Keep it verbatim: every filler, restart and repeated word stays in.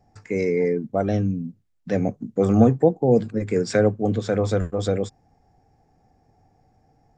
que valen de, mo- pues muy poco, de que cero punto cero cero cero.